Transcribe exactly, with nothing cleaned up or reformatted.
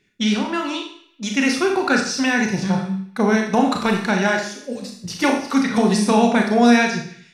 이 혁명이 이들의 소유 것까지 침해하게 되죠. 음. 그러니까 왜 너무 급하니까 야 어디 니가 어디 거 어디 있어 빨리 동원해야지.